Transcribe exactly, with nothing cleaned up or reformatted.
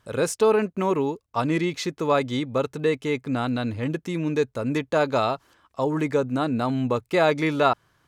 ರೆಸ್ಟೋರೆಂಟ್ನೋರು ಅನಿರೀಕ್ಷಿತ್ವಾಗಿ birthday ಕೇಕ್ನ ನನ್ ಹೆಂಡ್ತಿ ಮುಂದೆ ತಂದಿಟ್ಟಾಗ ಅವ್ಳಿಗದ್ನ ನಂಬಕ್ಕೇ ಆಗ್ಲಿಲ್ಲ.